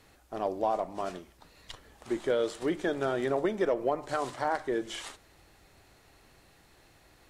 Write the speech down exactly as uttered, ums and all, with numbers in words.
and a lot of money. Because we can, uh, you know, we can get a one pound package